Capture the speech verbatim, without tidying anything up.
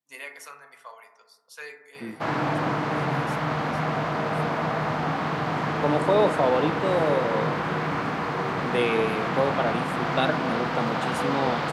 diría que son de mis favoritos. O sea, eh, como juego favorito de juego para disfrutar, me gusta muchísimo